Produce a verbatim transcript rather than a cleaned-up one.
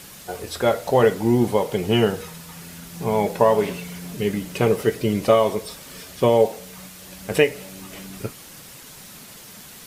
It's got quite a groove up in here. Oh, probably maybe ten or fifteen thousandths. So I think